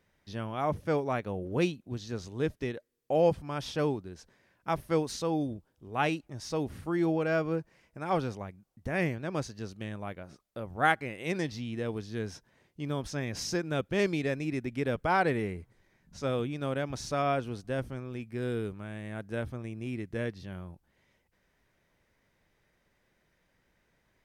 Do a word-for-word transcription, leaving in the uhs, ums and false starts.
Joan, I felt like a weight was just lifted off my shoulders. I felt so light and so free or whatever. And I was just like, damn, that must have just been like a, a rocket energy that was just, you know what I'm saying, sitting up in me that needed to get up out of there. So, you know, that massage was definitely good, man. I definitely needed that, Joan.